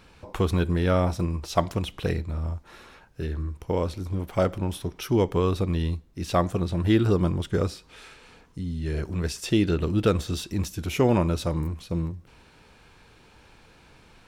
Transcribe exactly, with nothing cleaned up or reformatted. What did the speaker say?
på sådan et mere sådan samfundsplan, og øh, prøver også ligesom at pege på nogle strukturer, både sådan i, i samfundet som helhed, men måske også i øh, universitetet eller uddannelsesinstitutionerne, som, som